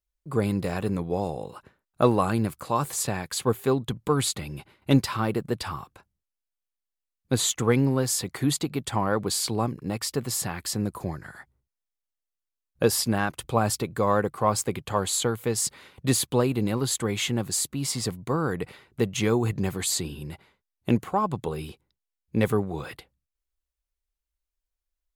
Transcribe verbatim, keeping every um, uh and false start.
Granddad in the wall. A line of cloth sacks were filled to bursting and tied at the top. A stringless acoustic guitar was slumped next to the sacks in the corner. A snapped plastic guard across the guitar's surface displayed an illustration of a species of bird that Joe had never seen, and probably never would.